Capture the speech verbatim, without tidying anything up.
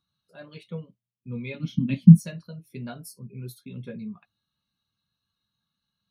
Einrichtungen, numerischen Rechenzentren, Finanz- und Industrieunternehmen ein.